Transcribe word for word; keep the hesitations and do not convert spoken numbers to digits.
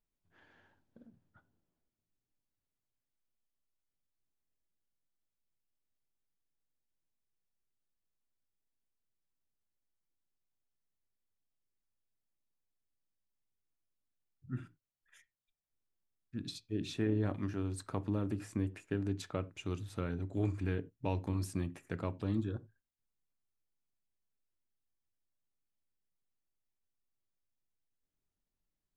Şey, şey yapmış oluruz. Kapılardaki sineklikleri de çıkartmış oluruz bu sayede. Komple balkonu sineklikle kaplayınca.